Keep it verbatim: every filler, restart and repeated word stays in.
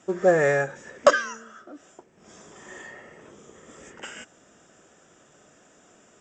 bath.